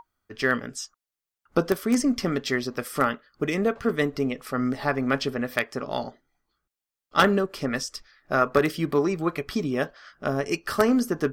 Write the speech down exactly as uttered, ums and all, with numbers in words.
the Germans. But the freezing temperatures at the front would end up preventing it from having much of an effect at all. I'm no chemist, uh, but if you believe Wikipedia, uh, it claims that the